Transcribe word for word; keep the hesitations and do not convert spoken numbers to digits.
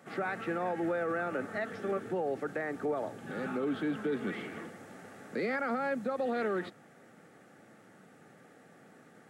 Traction all the way around. An excellent pull for Dan Coelho. And knows his business. The Anaheim doubleheader.